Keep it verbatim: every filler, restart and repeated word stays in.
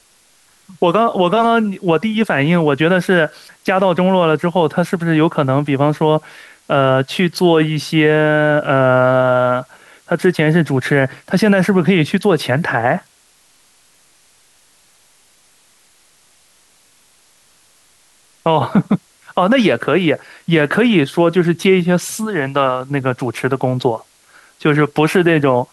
我刚我刚刚我第一反应，我觉得是家道中落了之后，他是不是有可能，比方说，呃，去做一些呃，他之前是主持人，他现在是不是可以去做前台？哦哦，那也可以，也可以说就是接一些私人的那个主持的工作，就是不是那种。